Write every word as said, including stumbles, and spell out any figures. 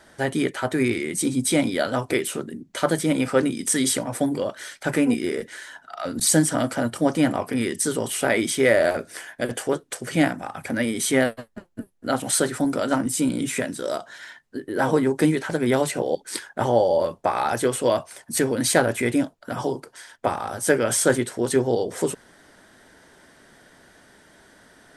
菜地他对进行建议啊，然后给出的他的建议和你自己喜欢风格，他给你呃生成，可能通过电脑给你制作出来一些呃图图片吧，可能一些那种设计风格让你进行选择。呃然后又根据他这个要求，然后把就是说最后下的决定，然后把这个设计图最后附